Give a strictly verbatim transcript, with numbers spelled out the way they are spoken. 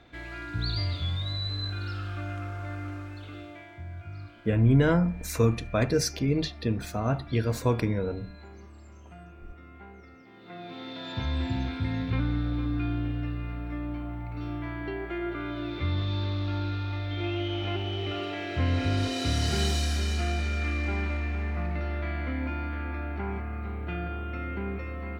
Janina folgt weitestgehend dem Pfad ihrer Vorgängerin.